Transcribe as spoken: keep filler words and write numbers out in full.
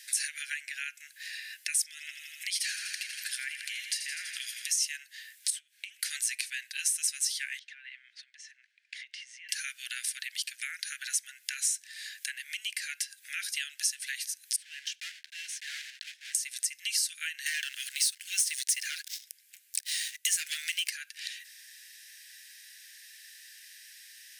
selber reingeraten, dass man nicht hart genug reingeht, ja, und auch ein bisschen zu inkonsequent ist. Das, was ich ja eigentlich gerade eben so ein bisschen kritisiert habe oder vor dem ich gewarnt habe, dass man das dann im Minicut macht, ja, und ein bisschen vielleicht zu entspannt ist, ja, und auch das Defizit nicht so einhält und auch nicht so ein hohes Defizit hat, ist aber im Minicut